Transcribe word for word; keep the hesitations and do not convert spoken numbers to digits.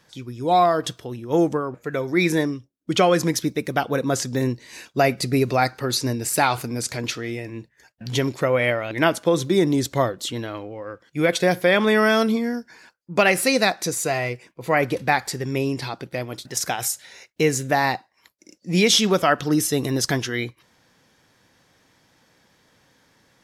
you where you are, to pull you over for no reason, which always makes me think about what it must have been like to be a Black person in the South in this country and Jim Crow era. You're not supposed to be in these parts, you know, or you actually have family around here. But I say that to say, before I get back to the main topic that I want to discuss, is that the issue with our policing in this country